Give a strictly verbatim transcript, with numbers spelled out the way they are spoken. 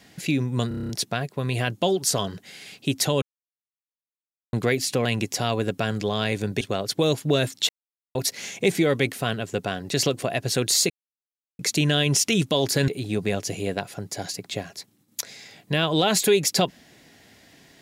a few months back when we had Bolts on. He toured great story playing guitar with the band live and well, it's worth worth checking out if you're a big fan of the band. Just look for episode sixty-nine, Steve Bolton. You'll be able to hear that fantastic chat. Now, last week's top